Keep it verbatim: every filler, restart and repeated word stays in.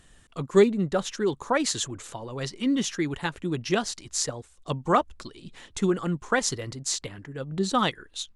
A great industrial crisis would follow, as industry would have to adjust itself abruptly to an unprecedented standard of desires.